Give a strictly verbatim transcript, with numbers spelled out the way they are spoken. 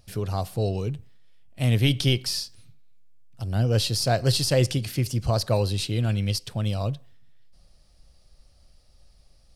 midfield, half forward. And if he kicks, I don't know, let's just say let's just say he's kicked fifty plus goals this year and only missed twenty odd.